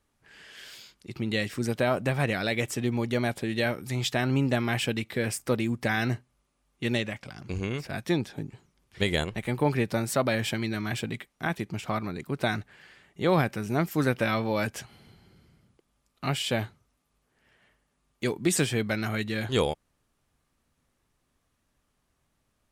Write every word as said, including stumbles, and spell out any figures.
Itt mindjárt egy fúzata, de várja a legegyszerűbb módja, mert hogy ugye az Instán minden második sztori után jön egy reklám. Uh-huh. Feltűnt, hogy igen. Nekem konkrétan szabályosan minden második, hát itt most harmadik után. Jó, hát az nem fúzatea volt. Az se. Jó, biztos vagyok benne, hogy... Jó.